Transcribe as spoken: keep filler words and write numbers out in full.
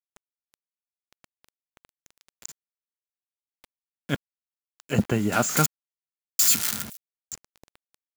Это я сказал.